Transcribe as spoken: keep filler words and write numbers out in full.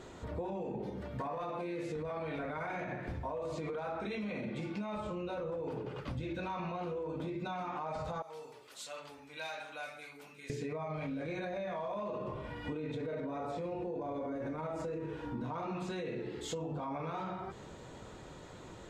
को बाबा के सेवा में लगाएं और शिवरात्रि में जितना सुंदर हो, जितना मन हो, जितना आस्था हो, सब मिला जुला के उनकी सेवा में लगे रहे और पूरे जगत वासियों को बाबा बैद्यनाथ से धाम से शुभकामना।